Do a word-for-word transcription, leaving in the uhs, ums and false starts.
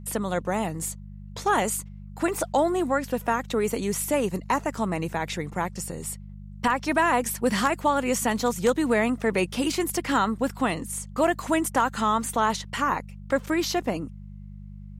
similar brands. Plus, Quince only works with factories that use safe and ethical manufacturing practices. Pack your bags with high-quality essentials you'll be wearing for vacations to come with Quince. Go to quince.com slash pack for free shipping.